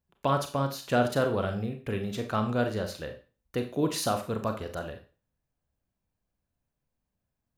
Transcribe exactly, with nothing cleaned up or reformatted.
पांच पांच, चार चार वरांनी ट्रेनीचे कामगार जे आसले, ते कोच साफ करपाक येताले.